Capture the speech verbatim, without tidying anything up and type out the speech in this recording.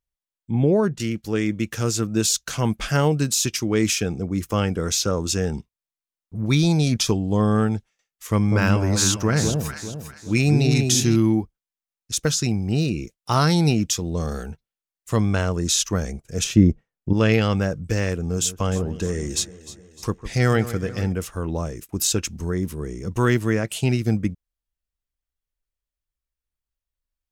more deeply because of this compounded situation that we find ourselves in. We need to learn from Mally's strength. We need to, especially me, I need to learn from Mally's strength as she lay on that bed in those final days, preparing for the end of her life with such bravery, a bravery I can't even begin.